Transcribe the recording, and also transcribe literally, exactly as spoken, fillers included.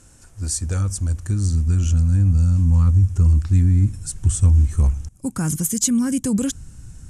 заседават сметка за задържане на млади, талантливи, способни хора. Оказва се, че младите обръщат